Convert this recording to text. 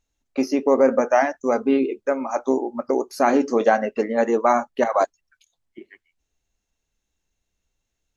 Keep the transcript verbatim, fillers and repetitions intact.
किसी को अगर बताएं तो अभी एकदम हतो मतलब उत्साहित हो जाने के लिए, अरे वाह क्या बात है।